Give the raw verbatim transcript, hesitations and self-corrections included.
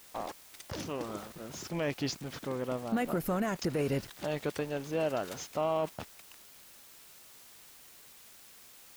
Foda-se, como é que isto não ficou gravado? Microphone activated. É que eu tenho a dizer, olha, stop.